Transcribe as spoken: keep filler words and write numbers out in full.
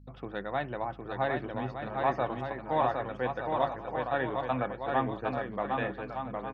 otsusega välja vahetada haridusministri Lazarus Koorasega peetakse vastu haridusstandardite ranguse